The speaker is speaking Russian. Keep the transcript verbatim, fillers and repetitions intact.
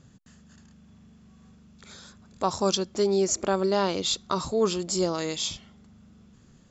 похоже ты не исправляешь а хуже делаешь